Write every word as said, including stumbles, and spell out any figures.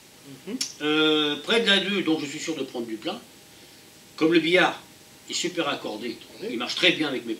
Mmh. Euh, près de la deux, donc je suis sûr de prendre du plein. Comme le billard est super accordé, il marche très bien avec mes